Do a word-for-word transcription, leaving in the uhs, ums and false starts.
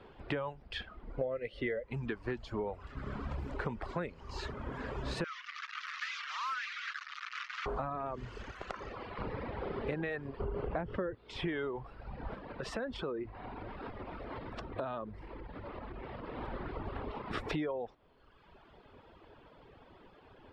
don't want to hear individual complaints. So, um, in an effort to essentially um, feel